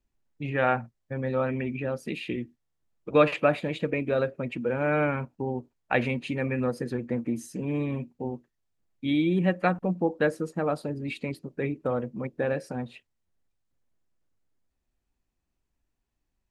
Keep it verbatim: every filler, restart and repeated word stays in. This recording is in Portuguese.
Já, meu melhor amigo já assisti. Eu gosto bastante também do Elefante Branco, Argentina mil novecentos e oitenta e cinco, e retrata um pouco dessas relações existentes no território. Muito interessante.